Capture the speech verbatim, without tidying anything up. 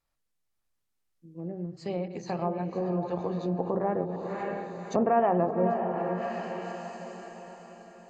Bueno, no sé, que salga blanco de los ojos es un poco raro. Son raras las dos.